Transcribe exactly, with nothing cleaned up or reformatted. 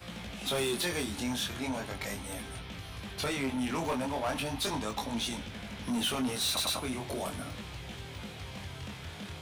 所以这个已经是另外一个概念了。所以你如果能够完全证得空性，你说你少会有果呢？